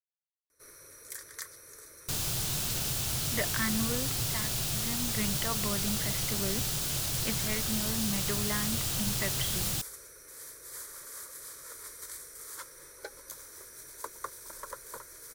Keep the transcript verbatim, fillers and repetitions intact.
The annual Taksim Winter Birding Festival is held near Meadowlands in February.